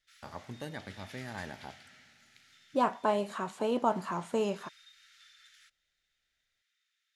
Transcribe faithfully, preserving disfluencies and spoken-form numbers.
อ๋อครับคุณเติ้ลอยากไปคาเฟ่อะไรเหรอครับอยากไปคาเฟ่บอนคาเฟ่ค่ะ